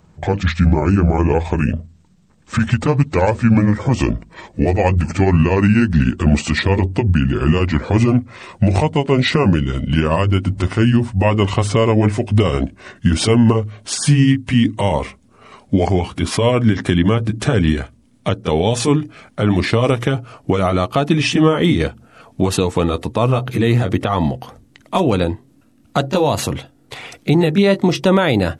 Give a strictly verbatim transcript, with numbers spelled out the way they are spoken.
علاقات اجتماعية مع الآخرين. في كتاب التعافي من الحزن وضع الدكتور لاري ييغلي المستشار الطبي لعلاج الحزن مخططا شاملا لإعادة التكيف بعد الخسارة والفقدان يسمى سي بي آر، وهو اختصار للكلمات التالية: التواصل، المشاركة، والعلاقات الاجتماعية، وسوف نتطرق إليها بتعمق. أولا، التواصل. إن بيئة مجتمعنا